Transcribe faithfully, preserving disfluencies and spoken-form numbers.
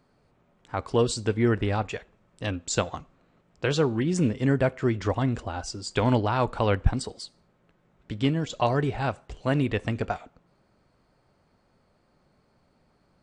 How close is the viewer to the object? And so on. There's a reason the introductory drawing classes don't allow colored pencils. Beginners already have plenty to think about.